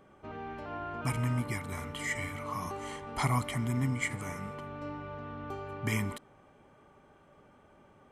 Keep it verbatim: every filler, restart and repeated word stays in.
بر نمی گردند شعرها، پراکنده نمی شوند. به